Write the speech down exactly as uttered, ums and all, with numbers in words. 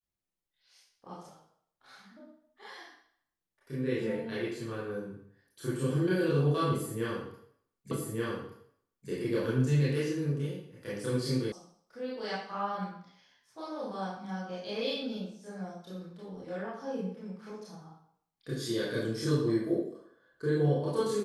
근데 이제 알겠지만은 둘 중 한 명이라도 호감이 있으면 있으면 이제 그게 언젠가 깨지는 게 약간 이성친구의 그치 약간 눈치도 보이고 그리고 어떤